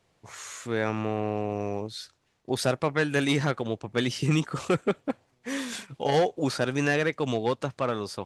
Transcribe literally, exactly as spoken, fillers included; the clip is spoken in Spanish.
Uf, veamos. Usar papel de lija como papel higiénico o usar vinagre como gotas para los